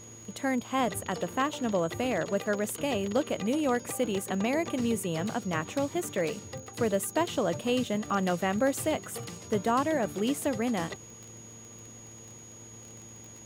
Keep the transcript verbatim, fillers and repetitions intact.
turned heads at the fashionable affair with her risque look at New York City's American Museum of Natural History. For the special occasion on November sixth, the daughter of Lisa Rinna